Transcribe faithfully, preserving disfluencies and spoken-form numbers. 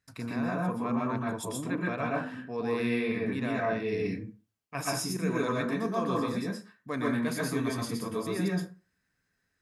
que nada, formar una costumbre para poder, mira, eh, asistir regularmente, no todos los días. Bueno, en mi caso yo no asisto todos los días,